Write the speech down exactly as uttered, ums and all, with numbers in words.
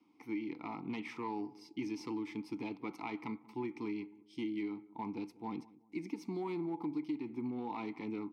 the uh, natural, easy solution to that, but I completely hear you on that point. It gets more and more complicated the more I kind of